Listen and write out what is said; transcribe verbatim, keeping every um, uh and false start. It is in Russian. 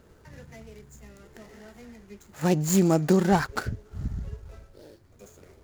вадима дурак